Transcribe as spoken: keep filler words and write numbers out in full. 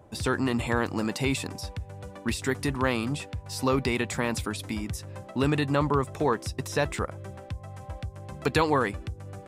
certain inherent limitations: restricted range, slow data transfer speeds, limited number of ports, et cetera. But don't worry,